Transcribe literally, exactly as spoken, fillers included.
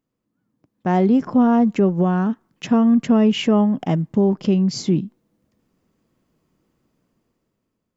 Balli Kaur Jaswal Chan Choy Siong and Poh Kay Swee